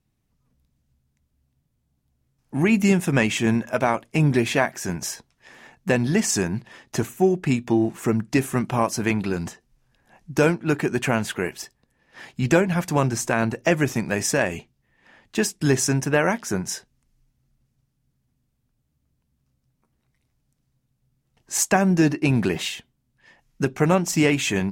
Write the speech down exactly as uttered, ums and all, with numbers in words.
Read the information about English accents. Then listen to four people from different parts of England. Don't look at the transcript. You don't have to understand everything they say. Just listen to their accents. Standard English. The pronunciation